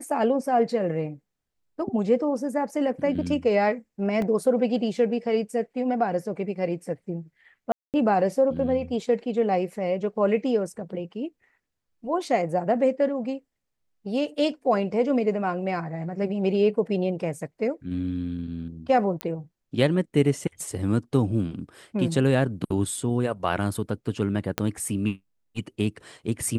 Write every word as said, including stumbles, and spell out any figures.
सालों साल चल रहे हैं। तो मुझे तो उस हिसाब से लगता है कि ठीक है यार, मैं दो सौ रुपए की टी शर्ट भी खरीद सकती हूँ, मैं बारह सौ की भी खरीद सकती हूँ। पर बारह सौ रुपए वाली टी शर्ट की जो लाइफ है, जो क्वालिटी है उस कपड़े की, वो शायद ज्यादा बेहतर होगी। ये एक पॉइंट है जो मेरे दिमाग में आ रहा है, मतलब ये मेरी एक ओपिनियन कह सकते हो। हम्म क्या बोलते हो? यार मैं तेरे से सहमत तो हूँ कि हम्म। चलो यार दो सौ या बारह सौ तक तो चलो मैं कहता हूँ एक सीमित एक एक